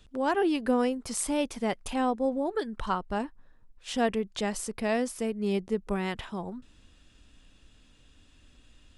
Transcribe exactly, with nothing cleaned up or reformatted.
"What are you going to say to that terrible woman, Papa?" shuddered Jessica as they neared the Brant home.